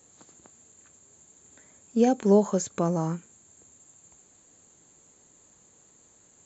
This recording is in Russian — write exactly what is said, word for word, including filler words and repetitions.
я плохо спала